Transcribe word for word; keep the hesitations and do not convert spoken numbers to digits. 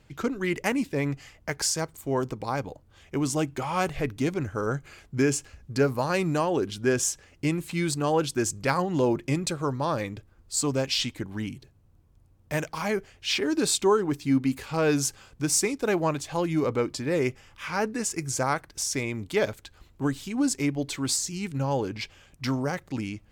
She couldn't read anything except for the Bible. It was like God had given her this divine knowledge, this infused knowledge, this download into her mind so that she could read. And I share this story with you because the saint that I want to tell you about today had this exact same gift where he was able to receive knowledge directly